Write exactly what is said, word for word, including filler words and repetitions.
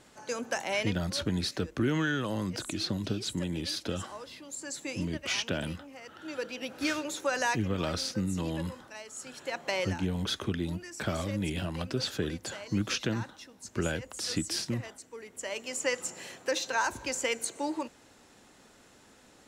Finanzminister Blümel und Gesundheitsminister Mückstein überlassen nun Regierungskollegen Karl Nehammer das Feld. Mückstein bleibt sitzen. Das Strafgesetzbuch